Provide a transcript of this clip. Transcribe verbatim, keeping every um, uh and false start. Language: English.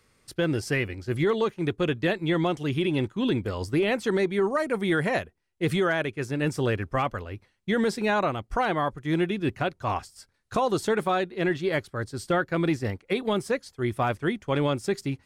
Spend the savings. If you're looking to put a dent in your monthly heating and cooling bills, the answer may be right over your head. If your attic isn't insulated properly, you're missing out on a prime opportunity to cut costs. Call the certified energy experts at Stark Companies, Incorporated, eight one six, three five three, two one six zero